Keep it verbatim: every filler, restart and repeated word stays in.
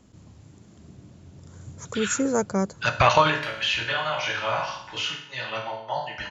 включи закат